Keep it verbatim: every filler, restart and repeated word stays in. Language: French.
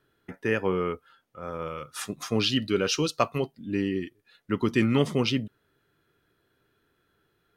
caractère euh, euh, fongible de la chose. Par contre, les, le côté non fongible